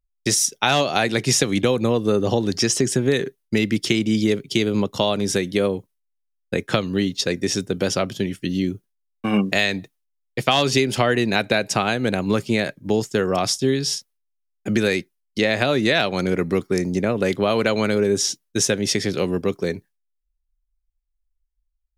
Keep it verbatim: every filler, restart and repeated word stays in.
just I, I like you said, we don't know the, the whole logistics of it. Maybe K D gave gave him a call and he's like, "Yo, like come reach. Like this is the best opportunity for you." Mm. And if I was James Harden at that time and I'm looking at both their rosters, I'd be like, "Yeah, hell yeah, I want to go to Brooklyn." You know, like why would I want to go to this the seventy-sixers over Brooklyn?